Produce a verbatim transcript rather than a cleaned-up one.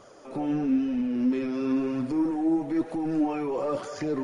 من ذنوبكم ويؤخر